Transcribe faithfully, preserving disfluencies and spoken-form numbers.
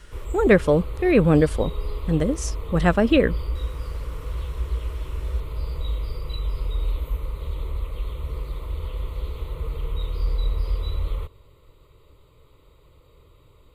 Wonderful, very wonderful. And this? What have I here?